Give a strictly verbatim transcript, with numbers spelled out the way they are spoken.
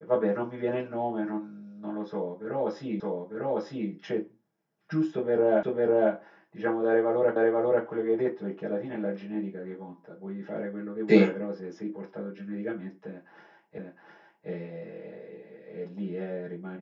vabbè, non mi viene il nome, non, non lo so, però sì, so, però sì, cioè, giusto per, giusto per, diciamo, dare valore, dare valore a quello che hai detto, perché alla fine è la genetica che conta, puoi fare quello che vuoi, Sì, però se sei portato geneticamente, eh, è, è lì, eh, rimani